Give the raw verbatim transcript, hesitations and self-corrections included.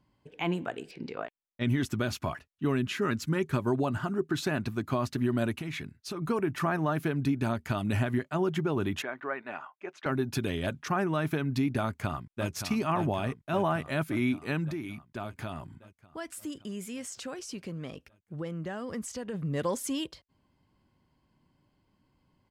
Anybody can do it. And here's the best part. Your insurance may cover one hundred percent of the cost of your medication. So go to try life M D dot com to have your eligibility checked right now. Get started today at try life M D dot com. That's T R Y L I F E M D dot com. What's the easiest choice you can make? Window instead of middle seat?